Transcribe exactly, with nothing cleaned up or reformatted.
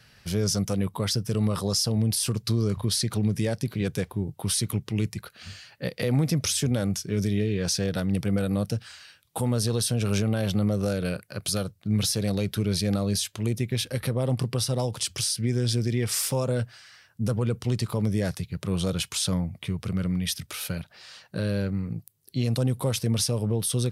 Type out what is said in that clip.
vezes António Costa ter uma relação muito sortuda com o ciclo mediático e até com, com o ciclo político. É, é muito impressionante, eu diria, e essa era a minha primeira nota, como as eleições regionais na Madeira, apesar de merecerem leituras e análises políticas, acabaram por passar algo despercebidas, eu diria, fora da bolha político-mediática, para usar a expressão que o primeiro-ministro prefere. Um, e António Costa e Marcelo Rebelo de Sousa